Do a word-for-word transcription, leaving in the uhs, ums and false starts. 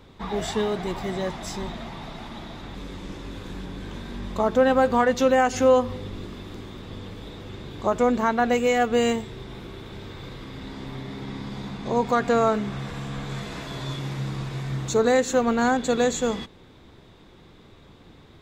বসেও দেখে যাচ্ছে। কটন এবার ঘরে চলে আসো, কটন ঠান্ডা লেগে যাবে। ও কটন চলে এসো, মানা চলে এসো।